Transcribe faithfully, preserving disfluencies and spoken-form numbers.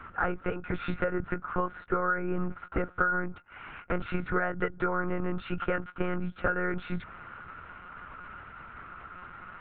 I think, because she said it's a cool story and it's different, and she's read that Dornan and she can't stand each other, and she's